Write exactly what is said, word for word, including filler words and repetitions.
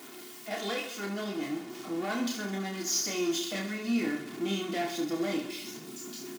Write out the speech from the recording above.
At Lake Vermilion, a run tournament is staged every year named after the lake.